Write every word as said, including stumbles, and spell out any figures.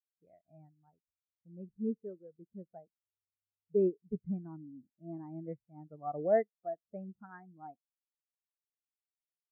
here, and like it makes me feel good because like they depend on me, and I understand it's a lot of work, but at the same time, like